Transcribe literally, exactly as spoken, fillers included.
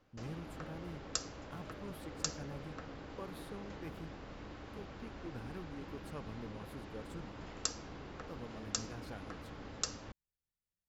मेरो छोराले आफ्नो शिक्षाका लागि वर्षौंदेखि कति उधारो लिएको छ भन्ने महसुस गर्छु नि, तब मलाई निराशा हुन्छ।